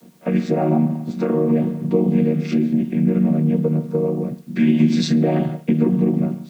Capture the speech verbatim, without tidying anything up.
А ветеранам здоровья, долгих лет жизни и мирного неба над головой. Берегите себя и друг друга.